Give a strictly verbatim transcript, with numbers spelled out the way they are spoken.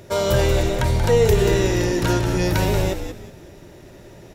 तेरे